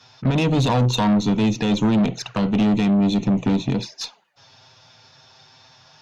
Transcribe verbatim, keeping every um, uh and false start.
Many of his old songs are these days remixed by video game music enthusiasts.